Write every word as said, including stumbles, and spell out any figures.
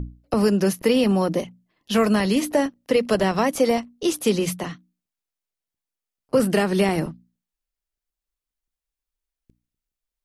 в индустрии моды, журналиста, преподавателя и стилиста. Поздравляю!